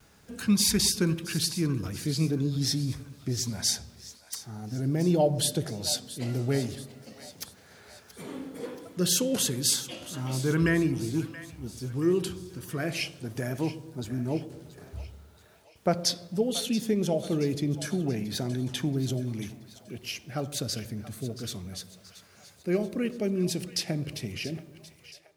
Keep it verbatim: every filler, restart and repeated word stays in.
Consistent Christian life isn't an easy business. Uh, there are many obstacles in the way. The sources, uh, there are many really. The world, the flesh, the devil, as we know. But those three things operate in two ways, and in two ways only, which helps us, I think, to focus on this. They operate by means of temptation,